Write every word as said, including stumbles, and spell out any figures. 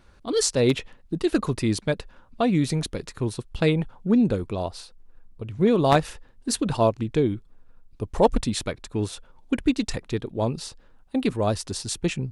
On this stage, the difficulty is met by using spectacles of plain window glass, but in real life this would hardly do. The property spectacles would be detected at once and give rise to suspicion.